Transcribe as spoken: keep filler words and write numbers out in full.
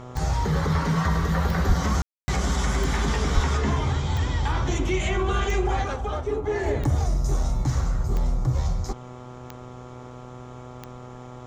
I've been getting money, where the fuck you been?